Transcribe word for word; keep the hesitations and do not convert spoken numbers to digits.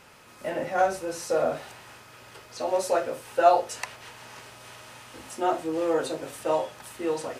And it has this, uh, it's almost like a felt, it's not velour, it's like a felt, feels like